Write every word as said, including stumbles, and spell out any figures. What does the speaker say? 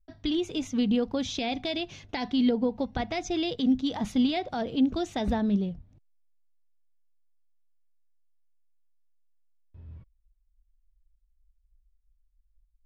Please इस video को share करें ताकि लोगों को पता चले इनकी असलियत और इनको सज़ा मिले।